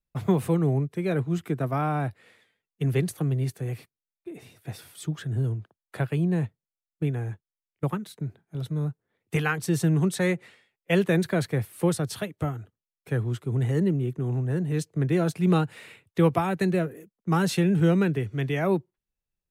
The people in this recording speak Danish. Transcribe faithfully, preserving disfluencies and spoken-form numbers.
om at få nogen. Det kan jeg da huske, der var en venstreminister, jeg, hvad Susan hed hun? Karina, mener jeg, Lorentzen, eller sådan noget. Det er lang tid siden. Hun sagde, alle danskere skal få sig tre børn, kan jeg huske. Hun havde nemlig ikke nogen. Hun havde en hest, men det er også lige meget. Det var bare den der, meget sjældent hører man det, men det er jo